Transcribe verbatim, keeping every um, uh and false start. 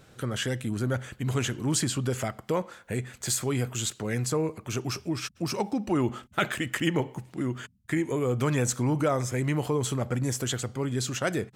na všetkých územiach. Mimochodom, že Rusi sú de facto, hej, cez svojich akože spojencov, akože už, už, už okupujú, a Krym okupujú, Krym, Donetsk, Lugansk, hej, mimochodom sú na Pridnestri, však sa povedali, kde sú všade.